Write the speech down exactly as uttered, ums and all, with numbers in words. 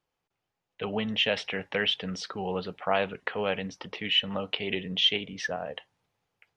The Winchester Thurston School is a private co-ed institution located in Shadyside.